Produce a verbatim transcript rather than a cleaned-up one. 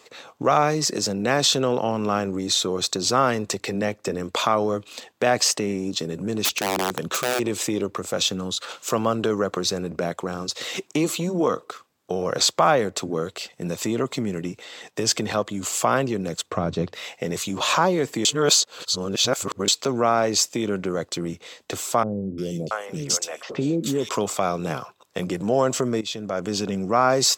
RISE is a national online resource designed to connect and empower backstage and administrative and creative theater professionals from underrepresented backgrounds. If you work or aspire to work in the theater community, this can help you find your next project. And if you hire theaters, search the RISE Theater Directory to find your next. Create your profile now and get more information by visiting rise